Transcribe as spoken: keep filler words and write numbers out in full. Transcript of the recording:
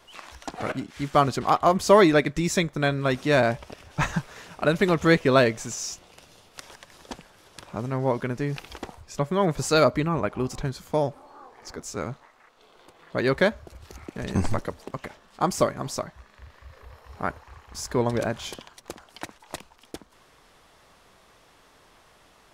Right, you, you bandaged him. I, I'm sorry, like, it desynced and then, like, yeah. I don't think I'll break your legs. It's... I don't know what we're gonna do. There's nothing wrong with the server. I've been on it, like, loads of times before. It's good server. Right, you okay? Yeah, yeah, back up. Okay. I'm sorry, I'm sorry. Alright, let's go along the edge.